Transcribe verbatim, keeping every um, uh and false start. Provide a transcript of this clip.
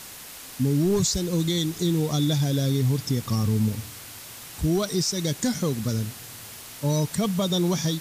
موسى أوجين إنه الله لا يهرتي قارمو هو إسجا كحوق بدن أو كبدن وحي